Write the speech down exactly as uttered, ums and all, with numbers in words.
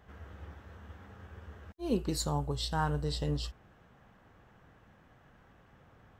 E aí, pessoal, gostaram? Deixa aí nos